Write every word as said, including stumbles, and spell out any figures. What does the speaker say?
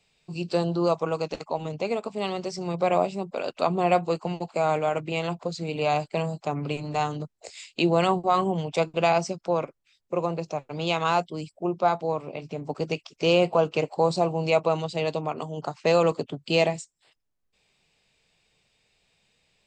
un poquito en duda por lo que te comenté. Creo que finalmente sí me voy para Washington, pero de todas maneras voy como que a evaluar bien las posibilidades que nos están brindando. Y bueno, Juanjo, muchas gracias por, por contestar mi llamada, tu disculpa por el tiempo que te quité, cualquier cosa, algún día podemos ir a tomarnos un café o lo que tú quieras.